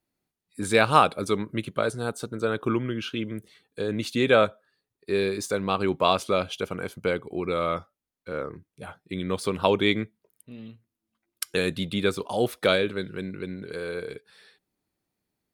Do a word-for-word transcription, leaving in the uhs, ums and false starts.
sehr hart. Also Micky Beisenherz hat in seiner Kolumne geschrieben, äh, nicht jeder äh, ist ein Mario Basler, Stefan Effenberg oder äh, ja, irgendwie noch so ein Haudegen, mhm. äh, die, die da so aufgeilt, wenn, wenn, wenn äh,